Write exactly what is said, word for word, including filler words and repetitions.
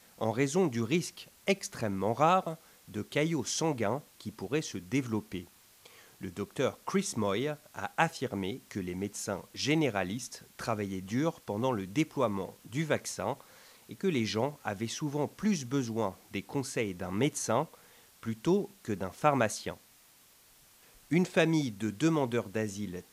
en raison du risque extrêmement rare de caillots sanguins qui pourraient se développer. Le docteur Chris Moy a affirmé que les médecins généralistes travaillaient dur pendant le déploiement du vaccin et que les gens avaient souvent plus besoin des conseils d'un médecin plutôt que d'un pharmacien. Une famille de demandeurs d'asile